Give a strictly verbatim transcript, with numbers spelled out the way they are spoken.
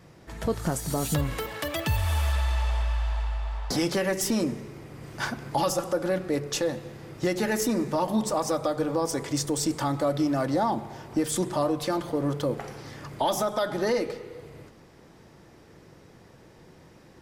Podcast բաժնում։ Եկեղեցին ազատագրել պետք չէ։ Եկեղեցին վաղուց ազատագրված է Քրիստոսի թանկագին արյամբ եւ Սուրբ Հարության խորհրդով։ Ազատագրեք